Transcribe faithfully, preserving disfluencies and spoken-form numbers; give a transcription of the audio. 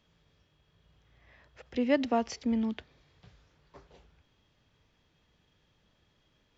в привет двадцать минут